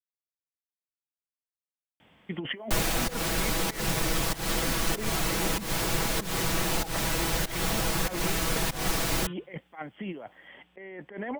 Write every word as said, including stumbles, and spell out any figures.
Institución y expansiva. Eh, tenemos